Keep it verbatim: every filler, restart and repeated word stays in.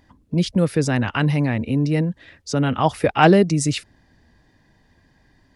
Nicht nur für seine Anhänger in Indien, sondern auch für alle, die sich